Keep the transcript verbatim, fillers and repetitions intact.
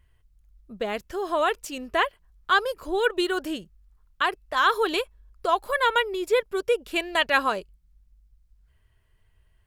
ব্যর্থ হওয়ার চিন্তার আমি ঘোর বিরোধী আর তা হলে তখন আমার নিজের প্রতি ঘেন্নাটা হয়।